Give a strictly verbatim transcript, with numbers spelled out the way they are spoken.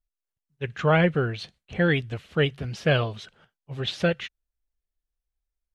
The drivers carried the freight themselves over such